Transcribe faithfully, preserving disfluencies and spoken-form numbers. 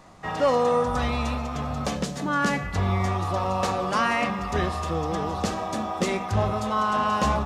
The rain, my tears are like crystals, they cover my